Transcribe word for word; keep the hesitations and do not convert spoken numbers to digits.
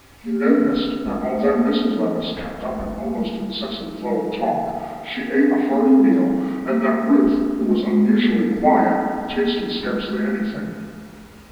He noticed that although Missus Levis kept up an almost incessant flow of talk, she ate a hearty meal, and that Ruth, who was unusually quiet, tasted scarcely anything.